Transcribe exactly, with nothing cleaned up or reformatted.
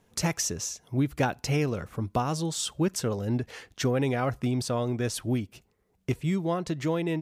Texas, we've got Taylor from Basel, Switzerland, joining our theme song this week. If you want to join in